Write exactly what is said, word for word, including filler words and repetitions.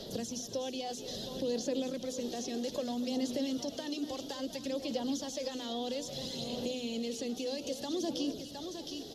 nuestras historias, poder ser la representación de Colombia en este evento tan importante, creo que ya nos hace ganadores eh, en el sentido de que estamos aquí, que estamos aquí.